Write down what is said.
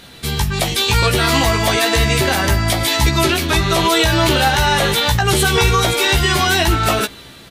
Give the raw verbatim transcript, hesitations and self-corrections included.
Y con amor voy a dedicar, y con respeto voy a nombrar a los amigos que llevo dentro.